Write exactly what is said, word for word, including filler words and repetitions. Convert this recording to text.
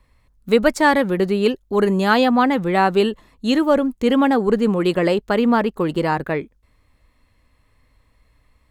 விபச்சார விடுதியில் ஒரு நியாயமான விழாவில் இருவரும் திருமண உறுதிமொழிகளை பரிமாறிக்கொள்கிறார்கள்.